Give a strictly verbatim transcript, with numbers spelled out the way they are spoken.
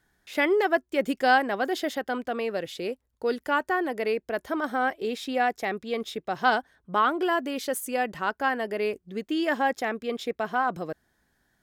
षण्णवत्यधिक नवदशशतं तमे वर्षे कोल्काता नगरे प्रथमः एशिया चॅम्पियनशिपः, बाङ्ग्लादेशस्य ढाका नगरे द्वितीयः चॅम्पियनशिपः अभवत्।